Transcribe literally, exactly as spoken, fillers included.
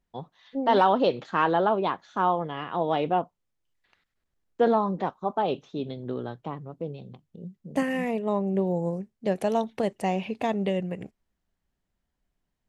แต่เราอืมเห็นคลาสแล้วเราอยากเข้านะเอาไว้แบบจะลองกลับเข้าไปอีกทีหนึ่งดูแล้วกันว่าเป็นยังไงอืได้มลองดูเดี๋ยวจะลองเปิดใจให้การเดินเหมือน